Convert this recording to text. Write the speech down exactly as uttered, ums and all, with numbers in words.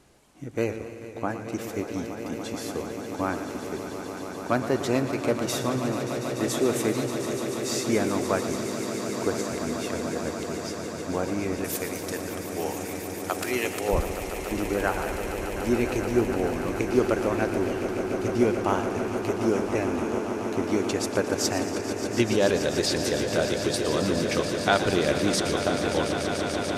È vero, quanti feriti ci sono, quanti feriti. Quanta gente che ha bisogno che le sue ferite siano guarite. Questa è la missione della Chiesa, guarire le ferite del cuore, aprire porte, liberare, dire che Dio è buono, che Dio perdona tutto, che Dio è Padre, che Dio è eterno, che Dio ci aspetta sempre. Deviare dall'essenzialità di questo annuncio apre a rischio tante volte.